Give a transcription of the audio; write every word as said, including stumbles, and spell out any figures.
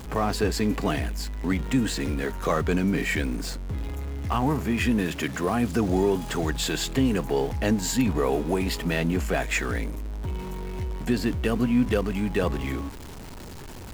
processing plants, reducing their carbon emissions. Our vision is to drive the world towards sustainable and zero waste manufacturing. Visit w w w